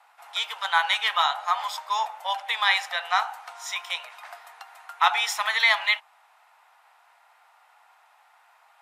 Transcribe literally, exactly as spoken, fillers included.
Gig बनाने के बाद हम उसको ऑप्टिमाइज करना सीखेंगे। अभी समझ लें हमने